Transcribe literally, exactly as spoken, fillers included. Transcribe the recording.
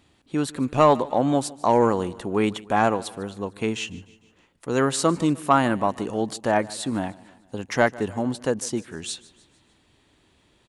He was compelled almost hourly to wage battles for his location, for there was something fine about the old stag sumac that attracted homestead seekers.